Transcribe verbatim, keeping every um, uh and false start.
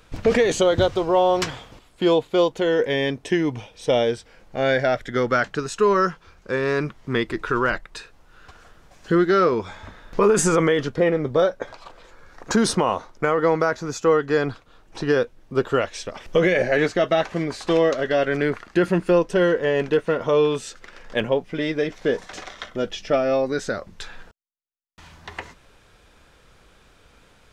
Okay, so I got the wrong fuel filter and tube size. I have to go back to the store and make it correct. Here we go. Well, this is a major pain in the butt. Too small. Now we're going back to the store again to get the correct stuff. Okay, I just got back from the store. I got a new different filter and different hose, and hopefully they fit. Let's try all this out.